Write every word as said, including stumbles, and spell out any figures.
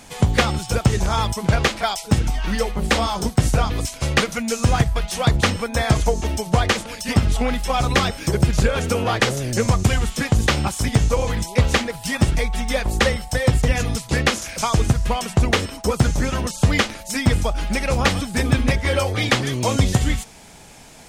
Coppers ducking high from helicopters. We open fire, who can stop us? Living the life of tripe juveniles, hoping for righteous. Getting twenty-five to life if the judge don't like us. In my clearest pictures, I see authorities itching to get us. A T F, state feds, scandalous bitches. How was it promised to us? Was it bitter or sweet? See, if a nigga don't hustle, then the nigga don't eat. On these streets.